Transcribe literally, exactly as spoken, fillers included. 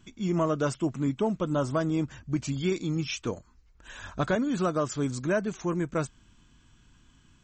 и малодоступный том под названием «Бытие и ничто». А Камю излагал свои взгляды в форме простой